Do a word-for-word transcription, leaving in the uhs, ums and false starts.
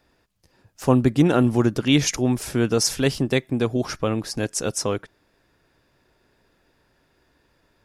Von Beginn an wurde Drehstrom für das flächendeckende Hochspannungsnetz erzeugt.